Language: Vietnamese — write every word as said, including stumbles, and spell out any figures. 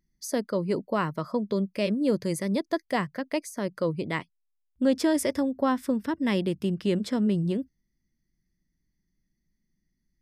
Soi cầu hiệu quả và không tốn kém nhiều thời gian nhất tất cả các cách soi cầu hiện đại. Người chơi sẽ thông qua phương pháp này để tìm kiếm cho mình những